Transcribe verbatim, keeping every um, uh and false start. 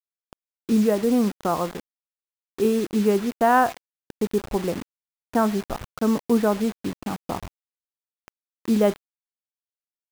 il lui a donné une corde et il lui a dit ça, c'est tes problèmes. Tiens-y fort, comme aujourd'hui tu tiens fort. Il a